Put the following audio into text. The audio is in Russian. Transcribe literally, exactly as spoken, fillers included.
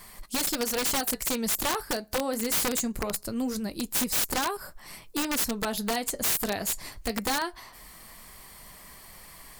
Если возвращаться к теме страха, то здесь все очень просто. Нужно идти в страх и высвобождать стресс. Тогда